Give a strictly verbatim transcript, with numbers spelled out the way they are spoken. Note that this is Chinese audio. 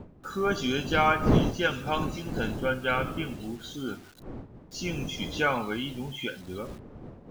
科学家及健康精神专家并不是性取向为一种选择，